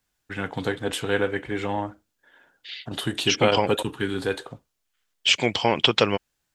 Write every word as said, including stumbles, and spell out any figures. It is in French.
J'ai un contact naturel avec les gens, un truc qui est Je pas, comprends. pas trop pris de tête, quoi. Je comprends totalement.